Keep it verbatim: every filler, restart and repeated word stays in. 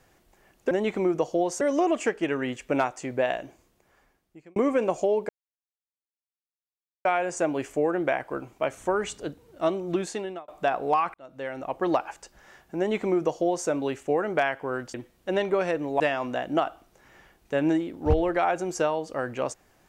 And then you can move the whole, they're a little tricky to reach, but not too bad. You can move in the whole guide assembly forward and backward by first unloosening up that lock nut there in the upper left. And then you can move the whole assembly forward and backwards, and then go ahead and lock down that nut. Then the roller guides themselves are adjusted.